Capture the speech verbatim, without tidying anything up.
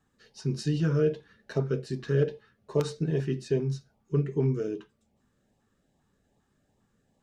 sind Sicherheit, Kapazität, Kosteneffizienz und Umwelt.